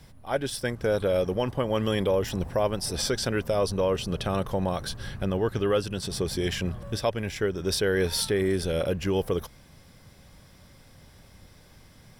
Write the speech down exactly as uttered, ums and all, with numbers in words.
I just think that uh, the one point one million dollars from the province, the six hundred thousand dollars from the town of Comox, and the work of the Residents Association is helping ensure that this area stays uh, a jewel for the